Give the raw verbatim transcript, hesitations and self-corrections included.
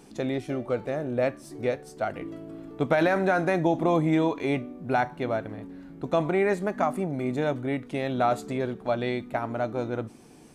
चलिए शुरू करते हैं, लेट्स गेट स्टार्टेड। तो पहले हम जानते हैं GoPro Hero एट ब्लैक के बारे में। तो कंपनी ने इसमें काफ़ी मेजर अपग्रेड किए हैं लास्ट ईयर वाले कैमरा का। अगर